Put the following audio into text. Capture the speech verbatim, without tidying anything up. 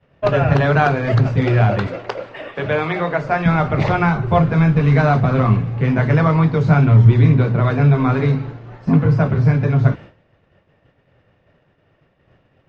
de celebrar de festividade. Pepe Domingo Castaño é unha persona fortemente ligada a Padrón, que ainda que leva moitos anos vivindo e traballando en Madrid, sempre está presente nos